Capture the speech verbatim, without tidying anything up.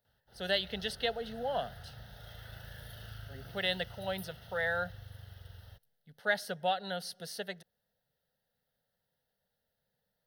so that you can just get what you want. Or you put in the coins of prayer. You press a button of specific